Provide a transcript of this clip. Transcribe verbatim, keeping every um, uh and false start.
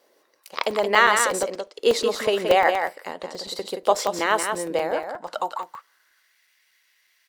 Ja, en daarnaast, en, en dat is, is nog geen werk, werk. Uh, dat, dat is een stukje passie naast mijn werk, werk wat ook, ook